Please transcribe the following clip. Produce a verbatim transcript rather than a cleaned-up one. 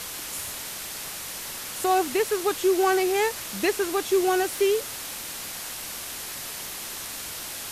So if this is what you want to hear, this is what you want to see,